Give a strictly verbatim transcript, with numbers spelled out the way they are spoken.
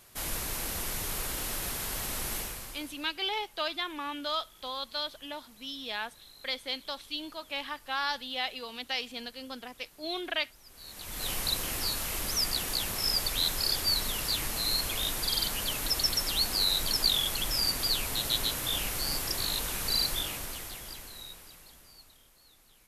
Encima que les estoy llamando todos los días, presento cinco quejas cada día y vos me estás diciendo que encontraste un rec...